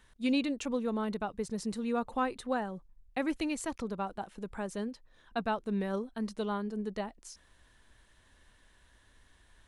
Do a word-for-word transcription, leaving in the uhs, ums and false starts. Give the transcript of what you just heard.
You needn't trouble your mind about business until you are quite well. Everything is settled about that for the present, about the mill and the land and the debts.